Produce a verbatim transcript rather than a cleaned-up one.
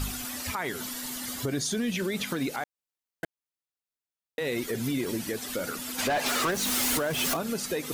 tired. But as soon as you reach for the ice, day immediately gets better. That crisp, fresh, unmistakable